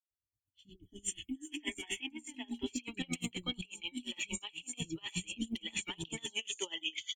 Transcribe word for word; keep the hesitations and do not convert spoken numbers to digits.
Los almacenes de datos simplemente contienen las imágenes base de las máquinas virtuales.